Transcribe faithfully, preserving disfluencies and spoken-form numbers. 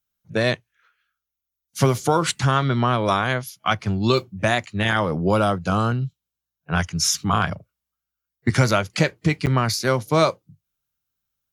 that for the first time in my life, I can look back now at what I've done and I can smile because I've kept picking myself up